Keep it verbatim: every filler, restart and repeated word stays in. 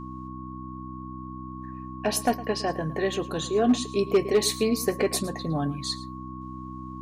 Ha estat casat en tres ocasions i té tres fills d'aquests matrimonis.